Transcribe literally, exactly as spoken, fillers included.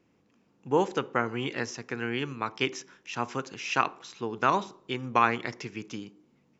both the primary and secondary markets suffered sharp slowdowns in buying activity